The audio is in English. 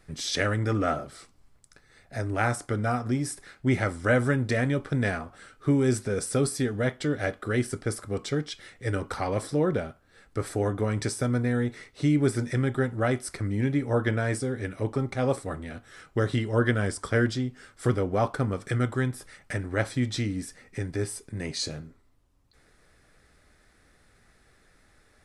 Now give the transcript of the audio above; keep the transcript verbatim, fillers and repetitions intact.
and sharing the love. And last but not least, we have Reverend Daniel Pinnell, who is the Associate Rector at Grace Episcopal Church in Ocala, Florida. Before going to seminary, he was an immigrant rights community organizer in Oakland, California, where he organized clergy for the welcome of immigrants and refugees in this nation.